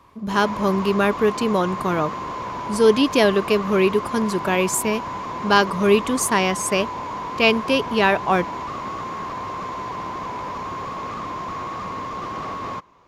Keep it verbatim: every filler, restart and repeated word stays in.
ভাৱ-ভংগীমাৰ প্ৰতি মন কৰক, যদি তেওঁলোকে ভৰি দুখন জোকাৰিছে বা ঘড়ীটো চাই আছে, তেন্তে ইয়াৰ অৰ্থ